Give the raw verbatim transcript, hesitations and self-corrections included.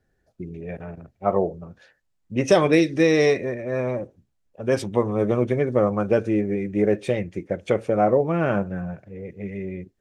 Sì, a a Roma. Diciamo, dei, de- eh, adesso poi mi è venuto in mente perché ho mangiati di, di recenti, carciofi alla romana e,